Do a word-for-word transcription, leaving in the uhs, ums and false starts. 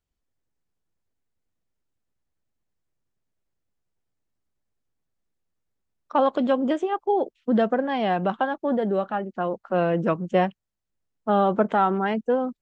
Kalau ke Jogja sih aku udah pernah ya, bahkan aku udah dua kali tahu ke Jogja. Eh, pertama itu